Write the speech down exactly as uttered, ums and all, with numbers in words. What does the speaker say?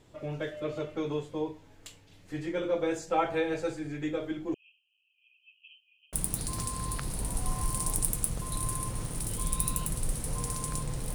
Contact कर सकते हो दोस्तों। फिजिकल का बैच स्टार्ट है S S C G D का बिल्कुल।